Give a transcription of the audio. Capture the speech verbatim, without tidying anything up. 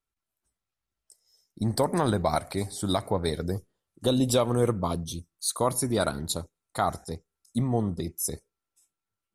Intorno alle barche, sull'acqua verde, galleggiavano erbaggi, scorze di arancia, carte, immondezze.